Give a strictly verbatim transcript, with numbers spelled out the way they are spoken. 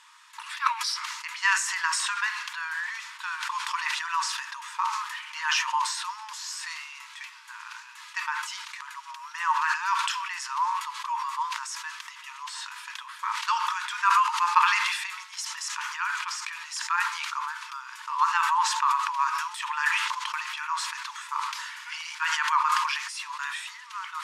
Conférence. Eh bien, c'est la semaine de lutte contre les violences faites aux femmes et à Jurançon, c'est une thématique que l'on met en valeur tous les ans, donc au moment de la semaine des violences faites aux femmes. Donc, tout d'abord, on va parler du féminisme espagnol parce que l'Espagne est quand même en avance par rapport à nous sur la lutte contre les violences faites aux femmes. Et il va y avoir la projection d'un film.